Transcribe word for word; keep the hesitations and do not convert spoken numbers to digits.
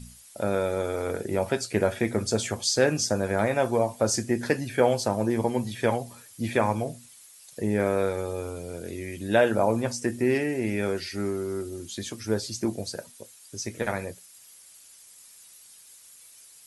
Euh, et en fait, ce qu'elle a fait comme ça sur scène, ça n'avait rien à voir. Enfin, c'était très différent, ça rendait vraiment différent, différemment. Et, euh, et là, elle va revenir cet été et euh, je, c'est sûr que je vais assister au concert, quoi. Ça, c'est clair et net.